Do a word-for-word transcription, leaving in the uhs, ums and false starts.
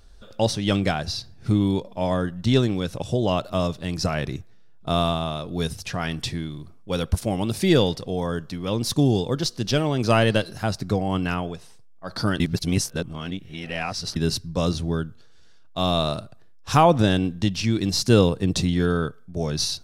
also young guys who are dealing with a whole lot of anxiety uh, with trying to, whether perform on the field or do well in school, or just the general anxiety that has to go on now with our current, this buzzword. Uh, how then did you instill into your boys